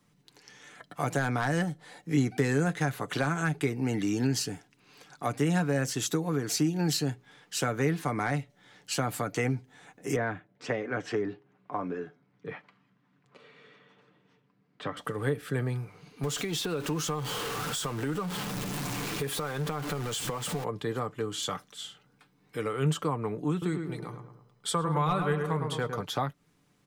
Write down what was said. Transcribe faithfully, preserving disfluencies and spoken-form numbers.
Og der er meget, vi bedre kan forklare gennem en lignelse. Og det har været til stor velsignelse, såvel for mig, som for dem, jeg taler til og med. Ja. Tak skal du have, Flemming. Måske sidder du så som lytter efter andagten med spørgsmål om det, der er blevet sagt, eller ønsker om nogle uddybninger, så er du meget velkommen til at kontakte